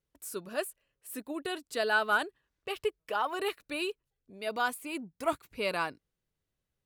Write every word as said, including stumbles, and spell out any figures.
صبحس سکوٹر چلاوان پیٹھٕ كاوٕ ریكھ پییہِ مےٚ باسییہِ درٛۄکھ پھیران۔